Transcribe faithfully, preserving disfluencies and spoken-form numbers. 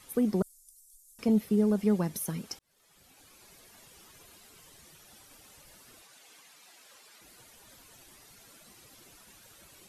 look and feel of your website.